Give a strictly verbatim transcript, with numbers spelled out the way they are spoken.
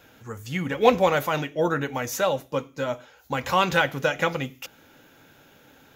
reviewed. At one point, I finally ordered it myself, but uh, my contact with that company